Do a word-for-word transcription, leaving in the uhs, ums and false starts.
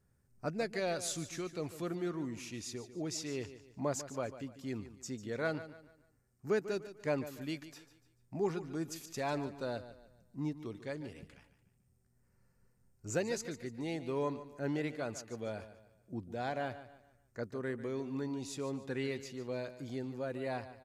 Однако с учетом формирующейся оси Москва-Пекин-Тегеран в этот конфликт может быть втянута не только Америка. За несколько дней до американского удара, который был нанесен третьего января,